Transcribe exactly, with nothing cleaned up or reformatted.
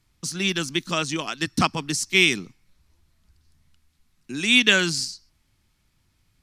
leaders because you're at the top of the scale. Leaders